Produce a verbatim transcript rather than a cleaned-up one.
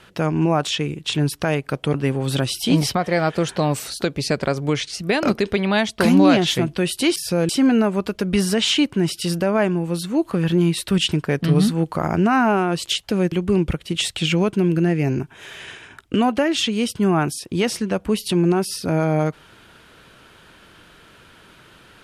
Это младший член стаи, который надо его взрастить. И несмотря на то, что он в сто пятьдесят раз больше тебя, но ты понимаешь, что Конечно. он младший. Конечно, то есть здесь именно вот эта беззащитность издаваемого звука, вернее, источника этого угу. звука, она считывает любым практически животным мгновенно. Но дальше есть нюанс. Если, допустим, у нас...